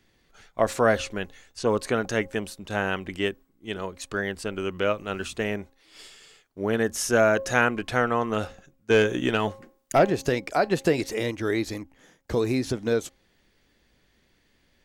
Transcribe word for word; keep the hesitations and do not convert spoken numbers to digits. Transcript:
are freshmen, so it's going to take them some time to get, you know, experience under their belt and understand when it's uh, time to turn on the, the, you know. I just think I just think it's injuries and cohesiveness.